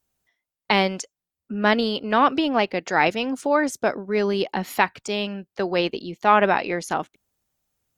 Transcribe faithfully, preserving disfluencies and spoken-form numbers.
And money not being like a driving force, but really affecting the way that you thought about yourself.